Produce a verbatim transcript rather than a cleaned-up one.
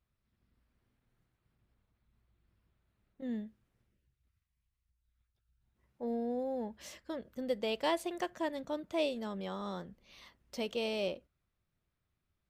응. 오, 그럼 근데 내가 생각하는 컨테이너면 되게